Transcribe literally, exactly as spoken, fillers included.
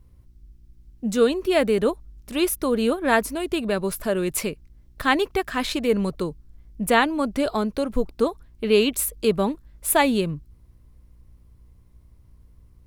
জৈন্তিয়াদেরও ত্রিস্তরীয় রাজনৈতিক ব্যবস্থা রয়েছে, খানিকটা খাসিদের মতো, যার মধ্যে অন্তর্ভুক্ত রেইডস এবং সাইয়েম।